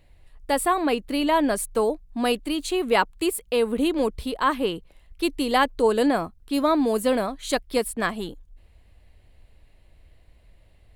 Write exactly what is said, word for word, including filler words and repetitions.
तसा मैत्रीला नसतो मैत्रीची व्याप्तीच एवढी मोठी आहे की तिला तोलनं किंवा मोजणं शक्यच नाही.